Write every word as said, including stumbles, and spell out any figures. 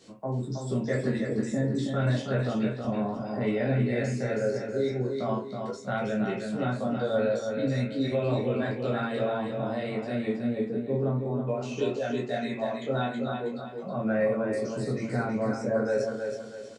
huszonkettedike szentismenestet, amit a helyi ellengyel szervez régóta, aztán vendégszulában lesz, mindenki valahol megtalálja a helyét, helyét egy programpontban, sőt említeném a családnapot, amely a huszonhuszadikán van szervezve.